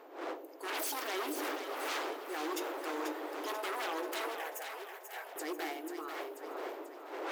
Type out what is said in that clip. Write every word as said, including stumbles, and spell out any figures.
嗰次喺有場道見到有雞仔仔餅賣。